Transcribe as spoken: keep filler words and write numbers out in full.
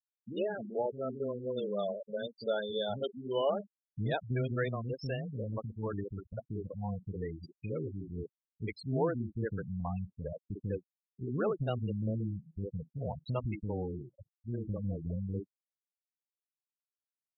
Yeah, Walter, I'm doing really well. Thanks. I uh, hope you are. Yep, doing great on this end. I'm looking forward to your perspective on today's show with you. Explore these different mindsets because it really comes in many different forms. Some people use them like language.